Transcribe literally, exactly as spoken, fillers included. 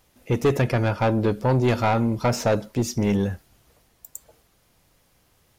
Était un camarade de Pandit Ram Prasad Bismil.